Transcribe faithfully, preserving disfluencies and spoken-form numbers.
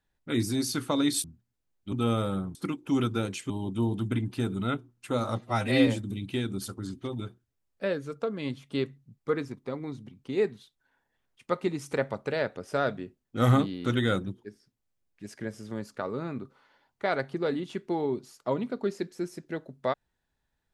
É isso, aí você fala isso do- da estrutura da, tipo, do, do brinquedo, né? Tipo, a, a parede É, do brinquedo, essa coisa toda. é exatamente, que, por exemplo, tem alguns brinquedos, tipo aqueles trepa-trepa, sabe? Aham, tô Que, ligado. que as crianças vão escalando. Cara, aquilo ali, tipo, a única coisa que você precisa se preocupar